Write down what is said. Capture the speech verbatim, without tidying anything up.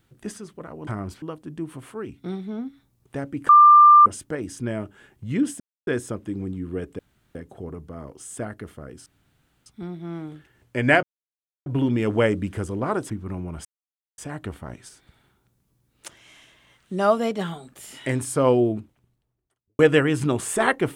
this is what I would love to do for free. Mm-hmm. That becomes a space. Now, you said something when you read that, that quote about sacrifice. Mm-hmm. And that blew me away because a lot of people don't want to sacrifice. No, they don't. And so where there is no sacrifice,